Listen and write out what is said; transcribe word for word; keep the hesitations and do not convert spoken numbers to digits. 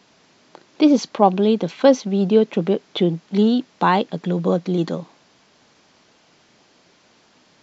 This is probably the first video tribute to Lee by a global leader.